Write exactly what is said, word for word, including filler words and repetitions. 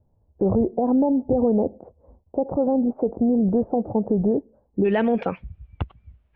Rue Hermann Perronnette, quatre-vingt-dix-sept mille deux cent trente-deux Le Lamentin